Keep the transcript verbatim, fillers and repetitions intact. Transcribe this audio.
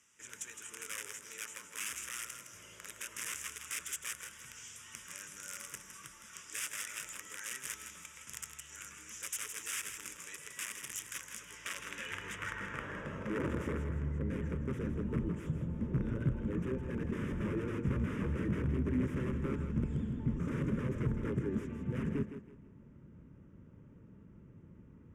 zevenentwintig euro of meer van paard varen. Ik kwam net van de, van de stakken. En uh, ja, daar ga ik van doorheen. En ja, die, dat is ook wel jammer toen ik weet bepaalde muzikanten, bepaalde labels. Van negentig procent van de boost. Weet je, en het is het mooie van negentien drieënzeventig. Grote kans dat het over is.